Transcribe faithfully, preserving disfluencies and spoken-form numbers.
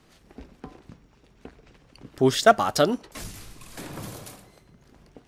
Push the button.